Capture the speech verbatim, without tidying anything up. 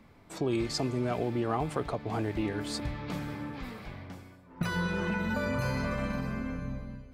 Hopefully something that will be around for a couple hundred years.